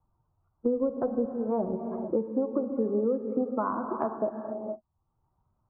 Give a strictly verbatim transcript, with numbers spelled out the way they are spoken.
We would appreciate if you contribute feedback at the